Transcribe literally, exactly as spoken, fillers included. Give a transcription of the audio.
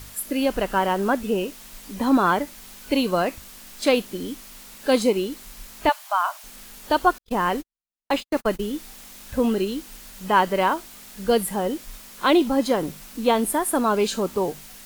स्त्रिय प्रकारांमध्ये धमार, त्रिवट, चैती, कजरी, टप्पा, तपख्याल, अष्टपदी, ठुमरी, दादरा, गझल आणि भजन यांचा समावेश होतो.